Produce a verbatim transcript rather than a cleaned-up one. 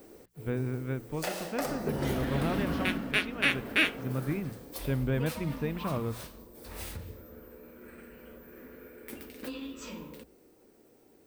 ופה זה תופס את זה, כאילו, אתה אומר לי עכשיו מתקשים על זה, זה מדהים, שהם באמת נמצאים שם, אבל...